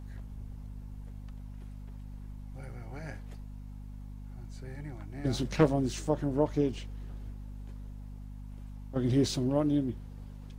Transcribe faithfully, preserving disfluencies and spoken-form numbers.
Where, where, where? I can't see anyone now. There's some cover on this fucking rock edge. I can hear someone right near me.